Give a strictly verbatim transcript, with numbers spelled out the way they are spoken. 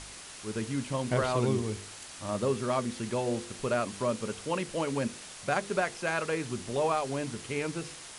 with a huge home crowd. Absolutely. And, uh, those are obviously goals to put out in front. But a twenty-point win. Back-to-back Saturdays with blowout wins of Kansas